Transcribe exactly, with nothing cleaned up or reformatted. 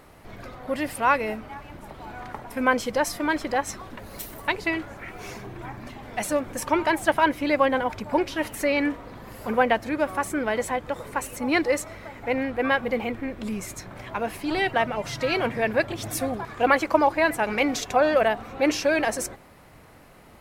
Gute Frage. Für manche das, für manche das. Dankeschön. Also, das kommt ganz drauf an. Viele wollen dann auch die Punktschrift sehen und wollen da drüber fassen, weil das halt doch faszinierend ist, wenn, wenn man mit den Händen liest. Aber viele bleiben auch stehen und hören wirklich zu. Oder manche kommen auch her und sagen, Mensch, toll oder Mensch, schön. Also es